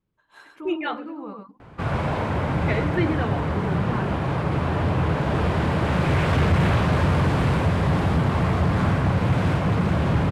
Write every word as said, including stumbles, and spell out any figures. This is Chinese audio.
中国这个文，感觉最近的网络文化。